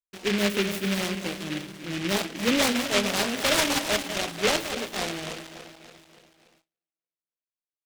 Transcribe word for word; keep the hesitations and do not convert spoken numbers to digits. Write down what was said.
imajinasinya langsung anak. Nah, yun lang po. Maraming salamat at God bless you all.